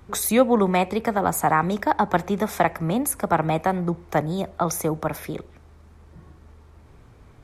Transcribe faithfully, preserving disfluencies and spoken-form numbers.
Reducció volumètrica de la ceràmica a partir de fragments que permeten d'obtenir el seu perfil.